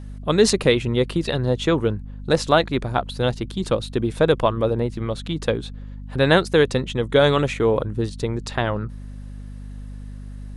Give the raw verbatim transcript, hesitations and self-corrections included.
On this occasion, Yaquita and her children, less likely perhaps than at Iquitos to be fed upon by the native mosquitoes, had announced their intention of going on ashore and visiting the town.